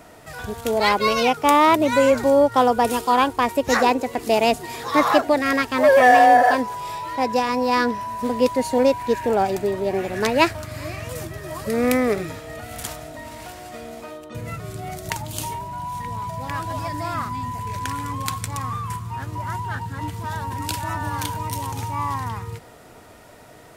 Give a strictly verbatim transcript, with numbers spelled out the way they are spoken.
Itu rame ya kan ibu-ibu, kalau banyak orang pasti kerjaan cepet beres, meskipun anak-anak karena ini bukan kerjaan yang begitu sulit gitu loh ibu-ibu yang di rumah ya. Hmm.